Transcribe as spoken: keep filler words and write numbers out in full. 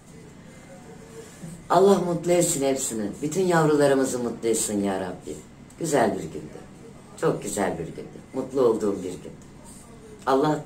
Allah mutlu etsin hepsini. Bütün yavrularımızı mutlu etsin ya Rabbi. Güzel bir gündü. Çok güzel bir gündü. Mutlu olduğum bir gündü. Allah